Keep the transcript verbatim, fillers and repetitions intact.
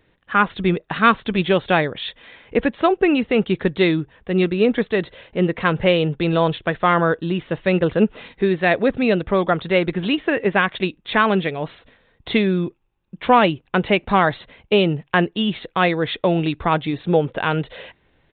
has to be has to be just Irish. If it's something you think you could do, then you'll be interested in the campaign being launched by farmer Lisa Fingleton, who's uh, with me on the programme today, because Lisa is actually challenging us to try and take part in an Eat Irish Only Produce Month. And